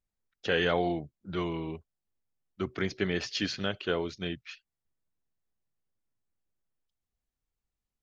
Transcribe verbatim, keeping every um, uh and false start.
Que aí é o do, do príncipe mestiço, né? Que é o Snape.